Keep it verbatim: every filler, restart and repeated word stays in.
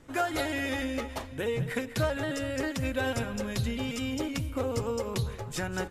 गए देख कर राम जी को जनक